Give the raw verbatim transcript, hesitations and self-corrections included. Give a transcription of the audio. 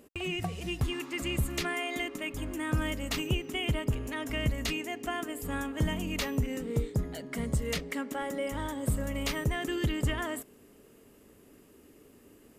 तेरी क्यूट जी स्माइल ते किन्ना मरदी तेरा किन्ना करदी वे पावे सांवला ही रंग वे अखां च अखां पालिया सोहणिया ना दूर जा